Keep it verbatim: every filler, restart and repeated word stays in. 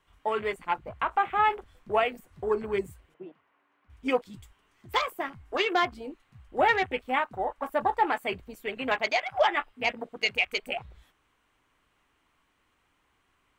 always have the upper hand, wives always win. Hiyo kitu. Sasa, we imagine wewe peke yako kwa sababu kama side piece wengine watajaribu na kujaribu kutetea tetea.